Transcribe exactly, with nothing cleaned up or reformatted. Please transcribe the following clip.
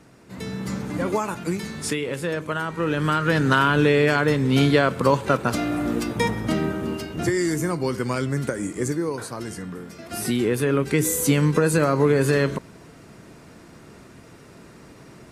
Sí, ese es para problemas renales, arenilla, próstata. Sí, ese no puedo, el tema del mentaí. Ese video sale siempre. Sí, ese es lo que siempre se va porque ese...